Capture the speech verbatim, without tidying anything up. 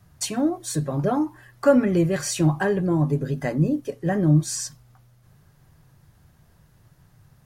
cependant, comme les versions allemande et britannique l'annoncent.